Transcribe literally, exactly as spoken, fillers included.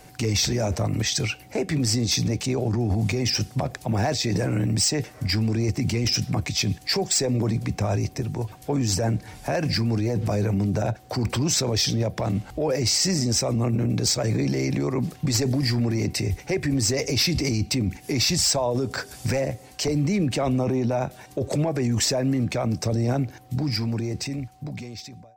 gençliğe atanmıştır. Hepimizin içindeki o ruhu genç tutmak ama her şeyden önemlisi Cumhuriyeti genç tutmak için çok sembolik bir tarihtir bu. O yüzden her Cumhuriyet Bayramı'nda Kurtuluş Savaşı'nı yapan o eşsiz insanların önünde saygıyla eğiliyorum. Bize bu Cumhuriyeti, hepimize eşit eğitim, eşit sağlık ve kendi imkanlarıyla okuma ve yükselme imkanı tanıyan bu Cumhuriyet'in bu gençlik